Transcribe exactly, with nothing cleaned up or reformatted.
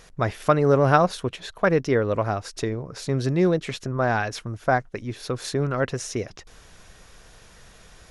My funny little house, which is quite a dear little house too, assumes a new interest in my eyes from the fact that you so soon are to see it.